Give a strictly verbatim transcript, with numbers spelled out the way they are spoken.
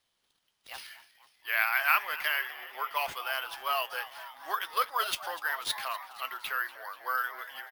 Yep. Yeah, I, I'm going to kind of work off of that as well. That we're, look where this program has come under Terry Moore, where you,